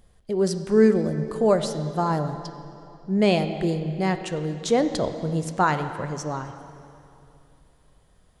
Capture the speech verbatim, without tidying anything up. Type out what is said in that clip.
It was brutal and coarse and violent, man being naturally gentle when he's fighting for his life.